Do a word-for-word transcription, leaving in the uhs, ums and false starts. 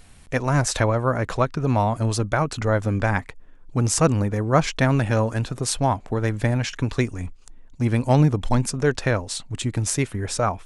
At last, however, I collected them all and was about to drive them back, when suddenly they rushed down the hill into the swamp where they vanished completely, leaving only the points of their tails, which you can see for yourself.